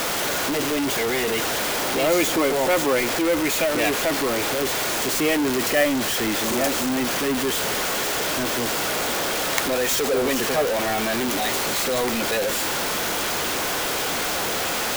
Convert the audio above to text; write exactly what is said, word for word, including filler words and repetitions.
midwinter really. Yeah, I always come out February, do every Saturday yeah. in February. It's, it's the end of the game season, yeah, and they, they just have to... Well, they've still got the winter coat on around then, haven't they? They're still holding a bit of...